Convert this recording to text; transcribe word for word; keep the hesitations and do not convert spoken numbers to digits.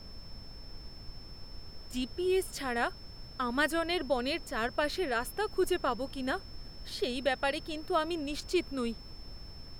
GPS ছাড়া আমাজনের বনের চারপাশে রাস্তা খুঁজে পাবো কিনা সেই ব্যাপারে কিন্তু আমি নিশ্চিত নই।